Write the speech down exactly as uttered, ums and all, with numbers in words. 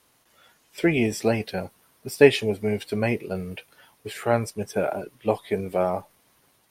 Three years later, the station was moved to Maitland with transmitter at Lochinvar.